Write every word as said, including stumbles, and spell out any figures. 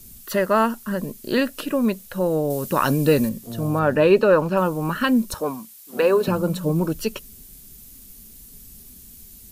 제가 한 일 킬로미터도 안 되는 정말 레이더 영상을 보면 한 점, 매우 작은 점으로 찍히